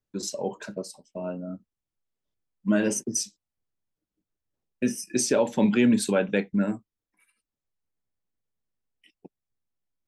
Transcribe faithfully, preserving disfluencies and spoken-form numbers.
Das ist auch katastrophal, ne? Ich meine, das ist, ist, ist ja auch von Bremen nicht so weit weg, ne?